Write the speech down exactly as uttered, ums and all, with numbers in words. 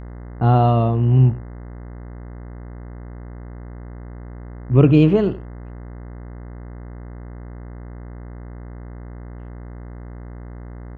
um, برج ايفل.